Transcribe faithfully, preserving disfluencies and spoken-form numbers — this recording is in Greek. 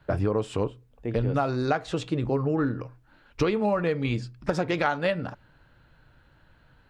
καθεί ο Ρώσος, να αλλάξει το σκηνικό ούλο. Και όχι μόνο εμείς, θα ξαπιέ κανένα.